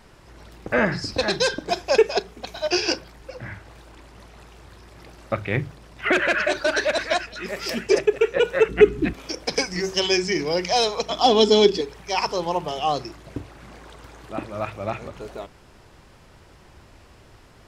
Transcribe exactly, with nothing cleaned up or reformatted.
Oke. خليه يزيد انا ما زوجت قاعد احط مربع عادي. لحظه لحظه لحظه